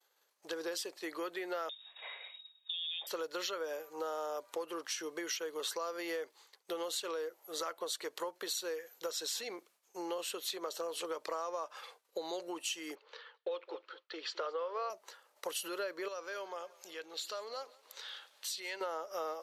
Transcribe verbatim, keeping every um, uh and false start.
devedesetih godina ostale države na području bivše Jugoslavije donosile zakonske propise da se svim nosiocima stanarskog prava omogući otkup tih stanova. Procedura je bila veoma jednostavna. Cijena